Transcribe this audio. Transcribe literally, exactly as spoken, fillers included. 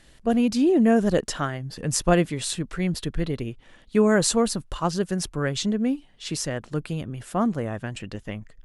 Bunny, do you know that at times, in spite of your supreme stupidity, you are a source of positive inspiration to me? She said, looking at me fondly, I ventured to think.